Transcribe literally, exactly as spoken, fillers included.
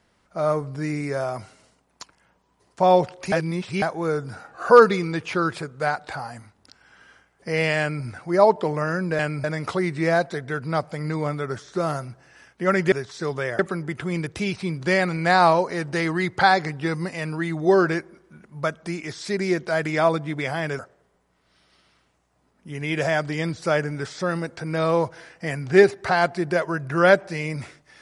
of the uh, false teaching that was hurting the church at that time. And we ought to learn that in Ecclesiastes there's nothing new under the sun. The only difference is still there. The difference between the teaching then and now is they repackage them and reword it, but the insidious ideology behind it. You need to have the insight and discernment to know, and this passage that we're addressing